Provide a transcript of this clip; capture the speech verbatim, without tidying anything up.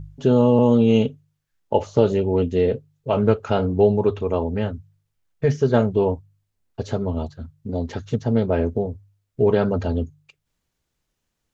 통증이 없어지고 이제 완벽한 몸으로 돌아오면 헬스장도 같이 한번 가자. 난 작심 삼 일 말고 올해 한번 다녀.